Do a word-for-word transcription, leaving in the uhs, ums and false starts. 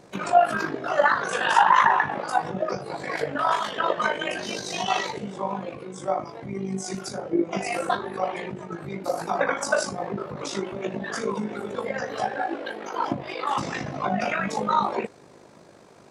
Interrupt my feelings, you turn me on. It's gonna be like anything to be like how I'm touching my whip, but you ain't until you don't like that. I'm not